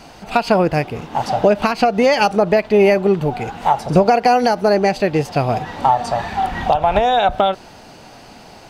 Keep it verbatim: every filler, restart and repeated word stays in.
ফাঁসা হয়ে থাকে, ওই ফাঁসা দিয়ে আপনার ব্যাকটেরিয়াগুলো ঢোকে, ঢোকার কারণে আপনার এই ম্যাস্টাইটিসটা হয়। আচ্ছা, তার মানে আপনার